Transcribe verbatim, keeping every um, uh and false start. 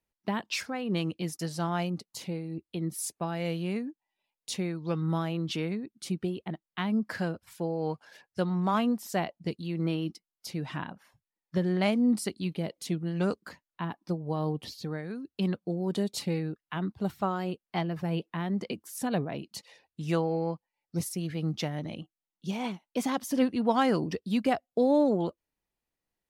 that training is designed to inspire you, to remind you, to be an anchor for the mindset that you need to have, the lens that you get to look at the world through in order to amplify, elevate, and accelerate your receiving journey. Yeah, it's absolutely wild. You get all